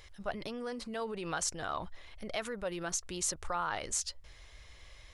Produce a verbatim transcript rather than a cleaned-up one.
But in England, nobody must know, and everybody must be surprised.